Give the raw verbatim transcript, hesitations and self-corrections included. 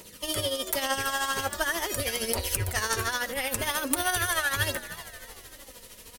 காரணமாய்